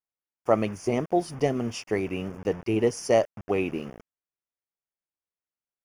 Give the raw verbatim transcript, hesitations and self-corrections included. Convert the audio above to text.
from examples demonstrating the dataset weighting.